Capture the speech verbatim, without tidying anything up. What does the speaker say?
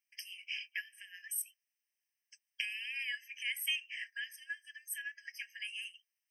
Ela falava assim, é, eu fiquei assim, quando eu falei, não, vou dar um salve aqui, eu falei, ei,